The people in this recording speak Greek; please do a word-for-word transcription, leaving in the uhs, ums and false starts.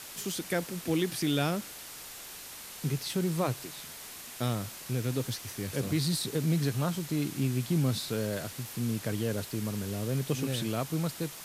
σου κάπου πολύ ψηλά. Γιατί είσαι ορειβάτης. Α, ναι, δεν το έχω σκεφτεί αυτό. Επίσης, μην ξεχνάς ότι η δική μας αυτή τη στιγμή η καριέρα στη Μαρμελάδα είναι τόσο ναι. ψηλά που είμαστε